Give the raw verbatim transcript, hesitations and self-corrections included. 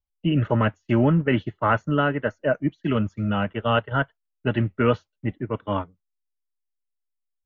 Die Information, welche Phasenlage das R-Y-Signal gerade hat, wird im Burst mit übertragen.